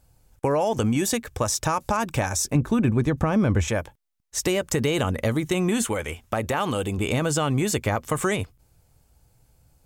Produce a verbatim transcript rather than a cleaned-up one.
For all the music plus top podcasts included with your Prime membership. Stay up to date on everything newsworthy by downloading the Amazon Music app for free